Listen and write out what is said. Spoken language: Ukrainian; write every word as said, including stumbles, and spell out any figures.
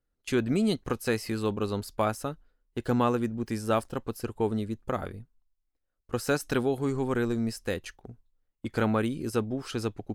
Чи одмінять процесію з образом Спаса, яка мала відбутись завтра по церковній відправі? Про це з тривогою говорили в містечку, і крамарі, забувши за покупців,